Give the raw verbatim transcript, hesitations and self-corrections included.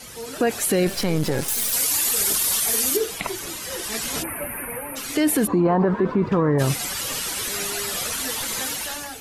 Click Save Changes. This is the end of the tutorial.